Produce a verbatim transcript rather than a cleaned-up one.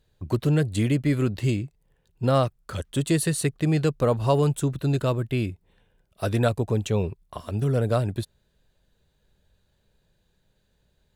తగ్గుతున్న జీడీపీ వృద్ధి నా ఖర్చు చేసే శక్తి మీద ప్రభావం చూపుతుంది కాబట్టి అది నాకు కొంచెం ఆందోళనగా అనిపిస్తోంది.